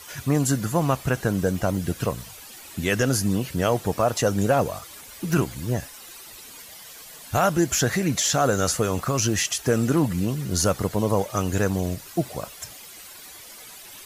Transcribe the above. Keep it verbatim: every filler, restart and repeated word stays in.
między dwoma pretendentami do tronu. Jeden z nich miał poparcie admirała, drugi nie. Aby przechylić szale na swoją korzyść, ten drugi zaproponował Angremu układ.